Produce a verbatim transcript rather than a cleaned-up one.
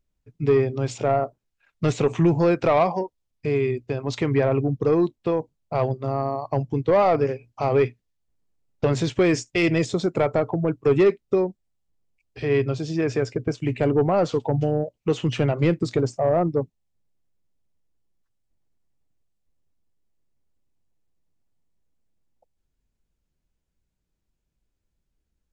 de nuestra, nuestro flujo de trabajo, eh, tenemos que enviar algún producto a, una, a un punto A de A B. Entonces, pues en esto se trata como el proyecto. Eh, no sé si deseas que te explique algo más o cómo los funcionamientos que le estaba dando.